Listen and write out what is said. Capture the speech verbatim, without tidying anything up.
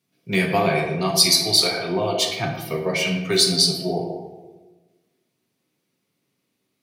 Nearby, the Nazis also had a large camp for Russian prisoners of war.